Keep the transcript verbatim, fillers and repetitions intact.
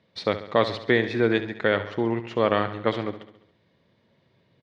kaasas peen sidetehnika ja suur hulk sularaha ning asunud